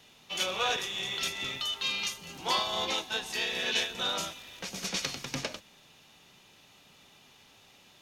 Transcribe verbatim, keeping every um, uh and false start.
Говорит, молодо зелено.